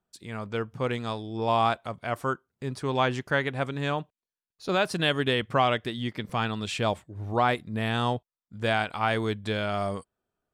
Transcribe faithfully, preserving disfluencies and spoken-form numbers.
You know, they're putting a lot of effort into Elijah Craig at Heaven Hill. So that's an everyday product that you can find on the shelf right now that I would uh,